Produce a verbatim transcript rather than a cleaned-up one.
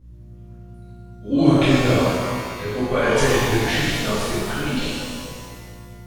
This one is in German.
Ruhe, Kinder! Der Opa erzählt mir Geschichten aus dem Krieg.